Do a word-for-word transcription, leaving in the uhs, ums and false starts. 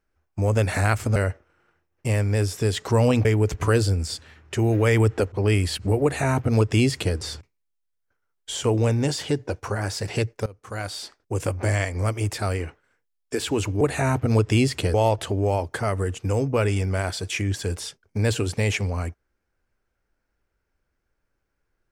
more than half of their, and there's this growing way with prisons, do away with the police. What would happen with these kids? So when this hit the press, it hit the press with a bang. Let me tell you, this was what happened with these kids. Wall-to-wall coverage. Nobody in Massachusetts, and this was nationwide,